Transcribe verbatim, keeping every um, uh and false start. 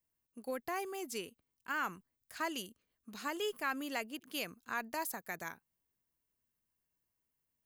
ᱜᱚᱴᱟᱭ ᱢᱮ ᱡᱮ ᱟᱢ ᱠᱷᱟᱹᱞᱤ ᱵᱷᱟᱹᱞᱤ ᱠᱟᱹᱢᱤ ᱞᱟᱹᱜᱤᱫ ᱜᱮᱢ ᱟᱨᱫᱟᱥ ᱟᱠᱟᱫᱟ ᱾